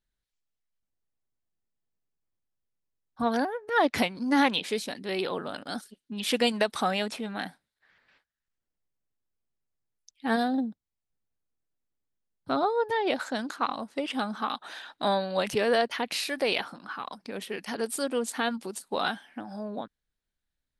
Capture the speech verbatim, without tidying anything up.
哦，那那肯，那你是选对游轮了。你是跟你的朋友去吗？啊，哦，那也很好，非常好。嗯，我觉得他吃的也很好，就是他的自助餐不错。然后我